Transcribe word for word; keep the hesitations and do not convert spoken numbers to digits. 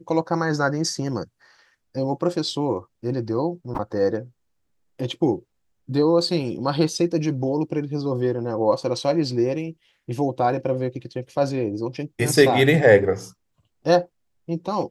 colocar mais nada em cima. É, o professor, ele deu uma matéria, é tipo, deu assim, uma receita de bolo para eles resolverem o negócio, era só eles lerem e voltarem para ver o que que tinha que fazer, eles não tinham que E pensar. seguirem regras. É, então,